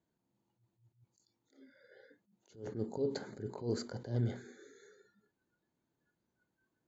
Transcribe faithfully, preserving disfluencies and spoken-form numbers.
Черный кот, приколы с котами.